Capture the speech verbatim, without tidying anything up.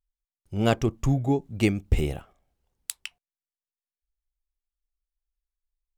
Ng'ato tugo gi mpira.